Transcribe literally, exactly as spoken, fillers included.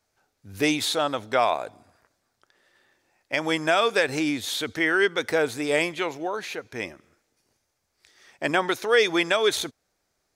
the Son of God. And we know that he's superior because the angels worship him. And number three, we know his